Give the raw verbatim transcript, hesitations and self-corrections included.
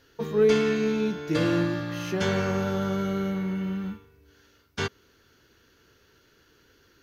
redemption.